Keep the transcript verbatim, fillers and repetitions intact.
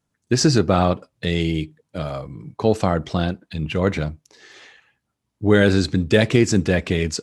This is about a um, coal-fired plant in Georgia, where there's been decades and decades